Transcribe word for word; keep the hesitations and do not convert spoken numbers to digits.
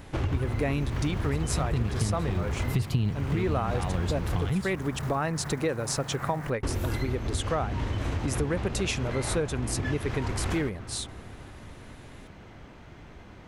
We have gained deeper insight into some emotion and realized that the thread which binds together such a complex as we have described is the repetition of a certain significant experience.